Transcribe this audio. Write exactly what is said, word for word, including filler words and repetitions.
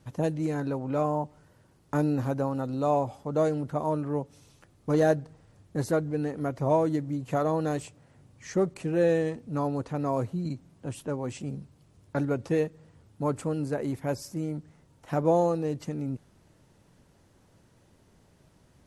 مهتدیا لولا ان هدانا الله. خدای متعال رو باید نسبت به نعمتهای بیکرانش شکر نامتناهی داشته باشیم. البته ما چون ضعیف هستیم توان چنین